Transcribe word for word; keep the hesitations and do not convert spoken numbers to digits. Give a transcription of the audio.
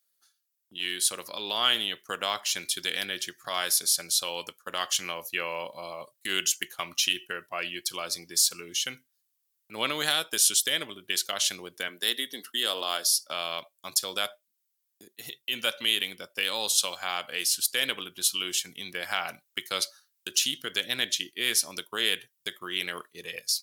you sort of align your production to the energy prices, and so the production of your uh, goods become cheaper by utilizing this solution. And when we had this sustainability discussion with them, they didn't realize uh, until that in that meeting that they also have a sustainability solution in their hand, because the cheaper the energy is on the grid, the greener it is.